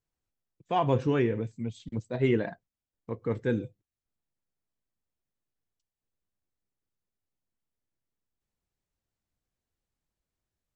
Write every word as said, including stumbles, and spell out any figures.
صعبة شوية بس مش مستحيلة يعني. فكرت لك.